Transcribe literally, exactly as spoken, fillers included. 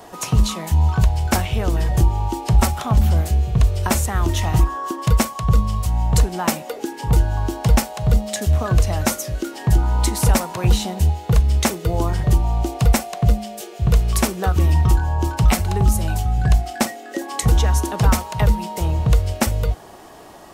a teacher, a healer, a comfort, a soundtrack to life, to protest, to celebration, to war, to loving and losing, to just about everything.